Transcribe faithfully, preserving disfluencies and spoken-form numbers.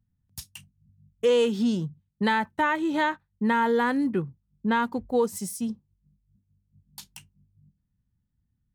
Ehi na-ata ahịhịa n'ala ndụ n'akụkụ osisi.